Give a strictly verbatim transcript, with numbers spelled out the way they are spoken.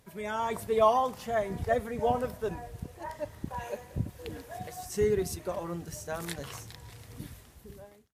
My eyes, they all changed, every one of them. It's serious, you've got to understand this.